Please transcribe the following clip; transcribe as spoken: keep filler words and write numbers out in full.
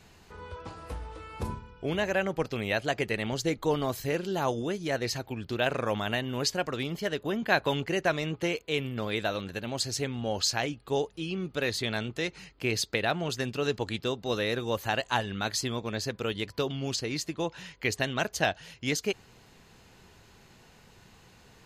Una gran oportunidad la que tenemos de conocer la huella de esa cultura romana en nuestra provincia de Cuenca, concretamente en Noeda, donde tenemos ese mosaico impresionante que esperamos dentro de poquito poder gozar al máximo con ese proyecto museístico que está en marcha. Y es que